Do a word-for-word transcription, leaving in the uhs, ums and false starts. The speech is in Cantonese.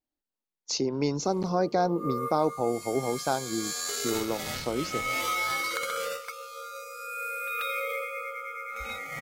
前面新開間麵包鋪好好生意，條龍水城。